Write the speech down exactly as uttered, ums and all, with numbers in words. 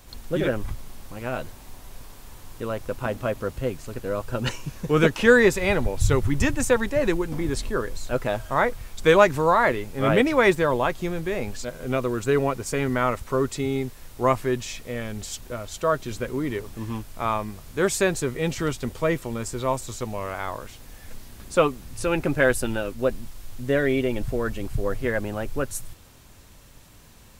Look you at him. My God. You're like the Pied Piper of pigs. Look at, they're all coming. Well, they're curious animals. So if we did this every day, they wouldn't be this curious. Okay. All right? So they like variety. And right. in many ways, they are like human beings. In other words, they want the same amount of protein, roughage, and uh, starches that we do. Mm-hmm. um, their sense of interest and playfulness is also similar to ours. So, so in comparison, uh, what they're eating and foraging for here, I mean, like, what's